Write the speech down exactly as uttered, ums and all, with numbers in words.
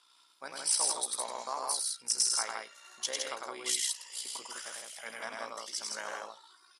When Saul saw clouds in the sky, Jacob wished he could have remembered his umbrella.